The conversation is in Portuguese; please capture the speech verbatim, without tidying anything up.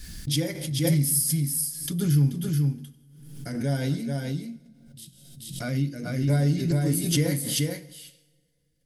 Jack, Jack, diz, tudo junto, tudo junto. H I, H I, aí, aí, aí, Jack, Jack.